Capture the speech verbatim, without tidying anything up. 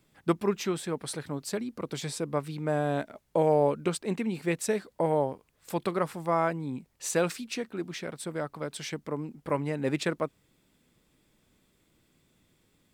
Doporučuji si ho poslechnout celý, protože se bavíme o dost intimních věcech, o fotografování selfieček Libuše Arcoviákové, což je pro, pro mě nevyčerpat